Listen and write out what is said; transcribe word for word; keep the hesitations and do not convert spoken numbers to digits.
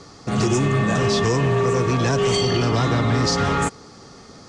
La sombra dilata por la vaga mesa.